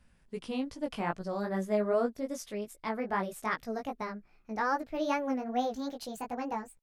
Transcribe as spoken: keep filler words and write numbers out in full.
They came to the capital, and as they rode through the streets, everybody stopped to look at them, and all the pretty young women waved handkerchiefs at the windows.